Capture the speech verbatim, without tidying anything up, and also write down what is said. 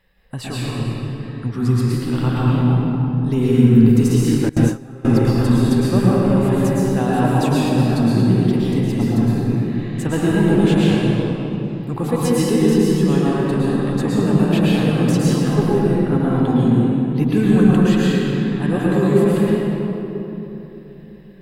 Assurez. Donc je vous explique rapidement les, les testicules basses. Les spermatozoïdes se forment et en fait la formation des spermatozoïdes et les qualités des spermatozoïdes, ça va dépendre de la chaîne. Donc en fait si les deux testicules sur la même hauteur, elles se font la même chaîne, comme si c'est un problème à un moment donné, les deux vont être touchés. Alors que en fait